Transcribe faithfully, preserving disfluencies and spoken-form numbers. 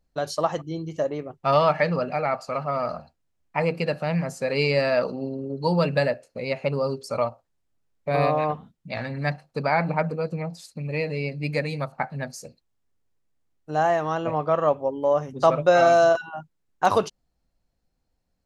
بتاعت صلاح الدين دي تقريبا. اه حلوة القلعة بصراحة، حاجة كده فاهم، أثرية وجوه البلد، فهي حلوة أوي بصراحة. ف اه يعني إنك تبقى قاعد لحد دلوقتي ما رحتش اسكندرية، دي دي جريمة في حق نفسك. لا يا معلم اجرب والله. طب بصراحة. آه، اخد